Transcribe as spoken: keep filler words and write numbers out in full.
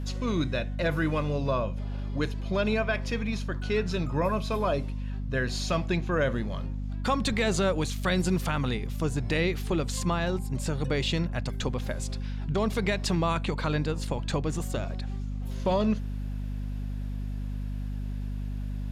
food that everyone will love. With plenty of activities for kids and grown-ups alike, there's something for everyone. Come together with friends and family for the day full of smiles and celebration at Oktoberfest. Don't forget to mark your calendars for October the third. Fun,